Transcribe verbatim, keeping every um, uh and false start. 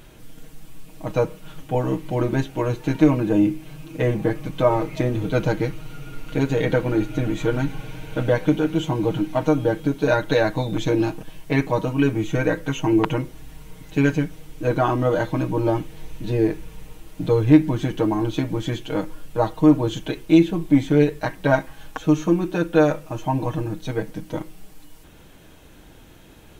অর্থাৎ পরিবেশ পরিস্থিতি অনুযায়ী এই ব্যক্তিত্ব চেঞ্জ হতে থাকে, ঠিক আছে। এটা কোনো স্থির বিষয় নয়। ব্যক্তিত্ব একটি সংগঠন, অর্থাৎ ব্যক্তিত্ব একটা একক বিষয় না, এর কতগুলো বিষয়ের একটা সংগঠন, ঠিক আছে। যেটা আমরা এখনই বললাম যে দৈহিক বৈশিষ্ট্য, মানসিক বৈশিষ্ট্য, রাক্ষমিক বৈশিষ্ট্য, এইসব বিষয়ের একটা সুসম্মিত একটা সংগঠন হচ্ছে ব্যক্তিত্ব।